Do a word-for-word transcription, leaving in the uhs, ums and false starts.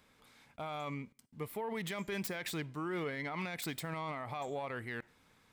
Um, before we jump into actually brewing, I'm going to actually turn on our hot water here.